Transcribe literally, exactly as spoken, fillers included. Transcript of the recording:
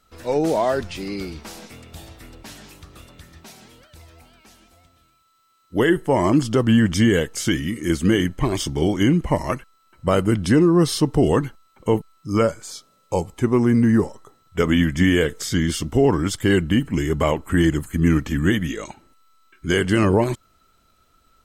O R G. Wave Farms W G X C is made possible in part by the generous support of Les of Tivoli, New York. W G X C supporters care deeply about Creative Community Radio. Their generosity